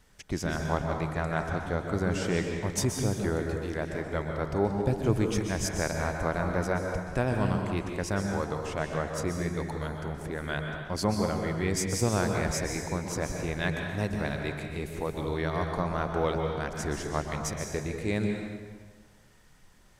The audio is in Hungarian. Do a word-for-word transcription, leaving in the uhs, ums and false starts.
tizenharmadikán láthatja a közönség a Cipra György életét bemutató Petrovics Eszter által rendezett Tele van a két kezem boldogsággal című dokumentumfilmet. A zongoraművész zalaegerszegi koncertjének negyvenedik évfordulója alkalmából március harmincegyedikén